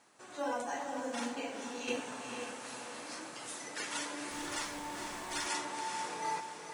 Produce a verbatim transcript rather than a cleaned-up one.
做了百分之零点一。